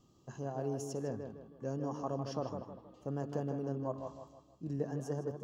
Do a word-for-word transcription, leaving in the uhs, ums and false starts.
يحيى عليه السلام لأنه حرم شرعا، فما كان من المرأة إلا أن ذهبت